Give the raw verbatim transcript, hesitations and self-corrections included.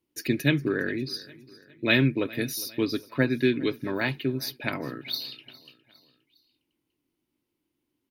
His contemporaries, Iamblichus was accredited with miraculous powers.